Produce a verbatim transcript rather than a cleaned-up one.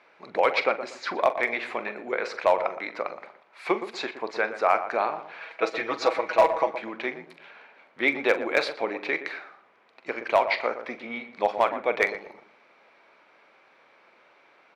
Und Deutschland ist zu abhängig von den U S-Cloud-Anbietern. fünfzig Prozent sagt gar, dass die Nutzer von Cloud Computing wegen der U S-Politik ihre Cloud-Strategie nochmal überdenken.